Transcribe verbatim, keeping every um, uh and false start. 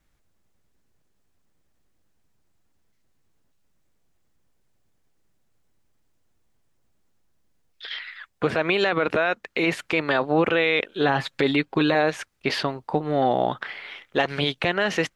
Pues a mí la verdad es que me aburre las películas que son como las mexicanas, es-